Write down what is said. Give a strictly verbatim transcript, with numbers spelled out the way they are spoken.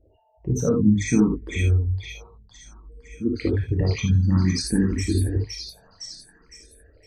This opening shot looks like a production of Maurice Benish's.